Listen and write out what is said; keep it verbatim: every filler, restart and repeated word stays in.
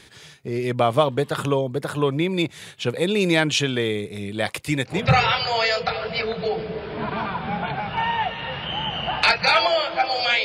בעבר, בטח לא, בטח לא נימני. עכשיו, אין לי עניין של להקטין את נימני.